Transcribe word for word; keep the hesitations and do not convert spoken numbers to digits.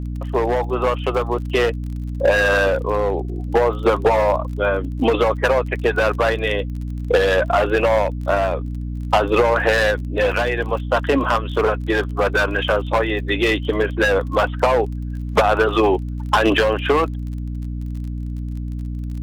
واگذار شده بود که باز با مذاکراتی که در بین از اینا از راه غیر مستقیم هم صورت گرفت و در نشست‌های دیگه‌ای که مثل مسکو بعد از او انجام شد،